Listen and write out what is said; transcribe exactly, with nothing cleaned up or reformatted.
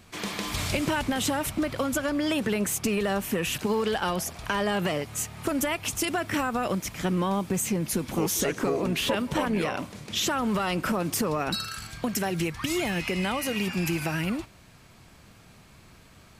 In Partnerschaft mit unserem Lieblingsdealer für Sprudel aus aller Welt. Von Sekt über Cava und Cremant bis hin zu Prosecco und Champagner. Schaumweinkontor. Und weil wir Bier genauso lieben wie Wein,